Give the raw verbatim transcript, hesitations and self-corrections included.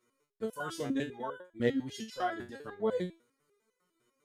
the first one didn't work. Maybe we should try it a different way.